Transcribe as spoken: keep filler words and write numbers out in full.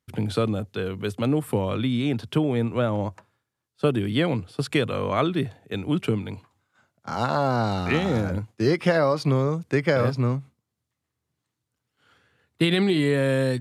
sådan at øh, hvis man nu får lige en til to ind hver år, så er det jo jævnt. Så sker der jo aldrig en udtømning. Ah, det, det kan også noget. Det kan ja. også noget. Det er nemlig... Øh,